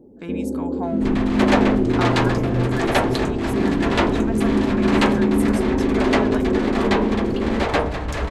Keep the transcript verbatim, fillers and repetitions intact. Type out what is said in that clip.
babies go home after thirty-six weeks, and even some babies thirty-six weeks, we don't really like them.